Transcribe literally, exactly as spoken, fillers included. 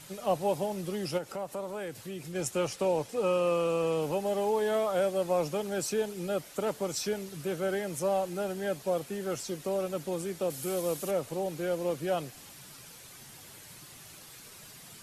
Apo thonë ndryshe katërdhjetë pikë njëzet e shtatë. V M R O-ja edhe vazhdon me qenë në tre përqind diferenca nërmjet partive shqiptare në pozitat dy dhe tre, Fronti Evropian